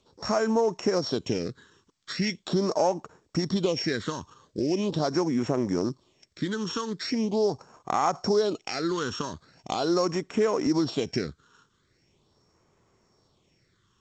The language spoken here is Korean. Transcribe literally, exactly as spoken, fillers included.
탈모 케어 세트, 쥐근억 비피더스에서 온 가족 유산균, 기능성 친구 아토앤 알로에서 알러지 케어 이불 세트,